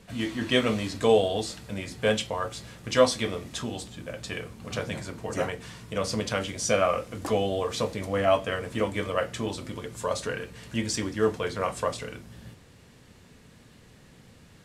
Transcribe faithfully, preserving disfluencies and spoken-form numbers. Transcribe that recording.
You're giving them these goals and these benchmarks, but you're also giving them tools to do that too, which I think is important. Yeah. I mean, you know, so many times you can set out a goal or something way out there, and if you don't give them the right tools, then people get frustrated. You can see with your employees, they're not frustrated.